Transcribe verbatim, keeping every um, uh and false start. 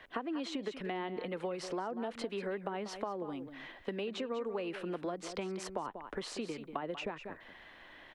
Having issued the command in a voice loud enough to be heard by his following, the Major rode away from the blood-stained spot, preceded by the tracker.